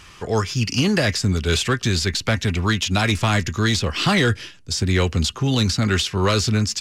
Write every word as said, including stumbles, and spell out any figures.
or heat index in the district is expected to reach ninety-five degrees or higher. The city opens cooling centers for residents